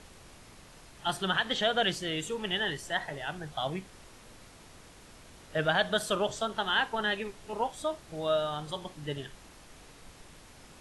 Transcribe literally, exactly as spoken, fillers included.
اصل محدش هيقدر يسوق من هنا للساحل يا عم، انت عبيط. يبقى هات بس الرخصه انت معاك وانا هجيب الرخصه وهنظبط الدنيا.